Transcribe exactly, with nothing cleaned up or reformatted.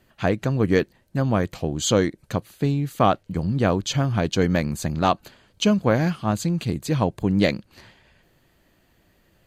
喺今個月因為逃稅及非法擁有槍械罪名成立，將會喺下星期之後判刑。